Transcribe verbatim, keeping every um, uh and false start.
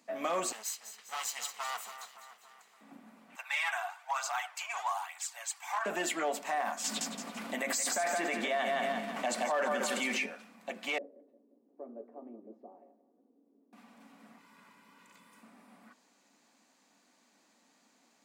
And Moses was his prophet. The manna was idealized as part of Israel's past and expected again as part of its future, a gift from the coming Messiah.